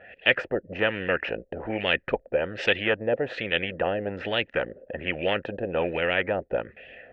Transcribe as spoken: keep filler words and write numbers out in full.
expert gem merchant to whom I took them said he had never seen any diamonds like them, and he wanted to know where I got them.